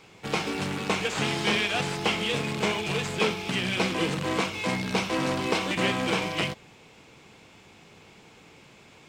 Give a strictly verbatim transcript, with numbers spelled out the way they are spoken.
Y así verás que bien como es el cielo, viviendo en mi